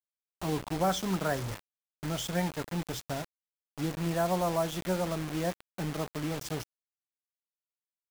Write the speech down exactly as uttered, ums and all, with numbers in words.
El Cubà somreia, no sabent què contestar, i admirava la lògica de l'embriac en repel·lir els seus